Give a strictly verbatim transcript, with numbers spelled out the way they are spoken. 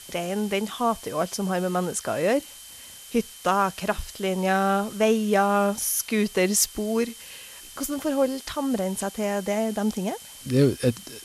Rein, den hater jo alt som har med mennesker å gjøre. Hytter, kraftlinjer, veier, skuterspor. Hvordan forholder tamrein seg til det, de tingene? Det er jo et